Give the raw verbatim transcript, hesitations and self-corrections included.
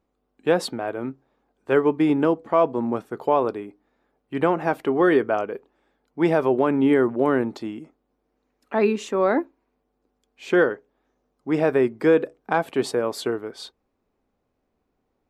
Yes, madam. There will be no problem with the quality. You don't have to worry about it. We have a one-year warranty. Are you sure? Sure. We have a good after-sale service.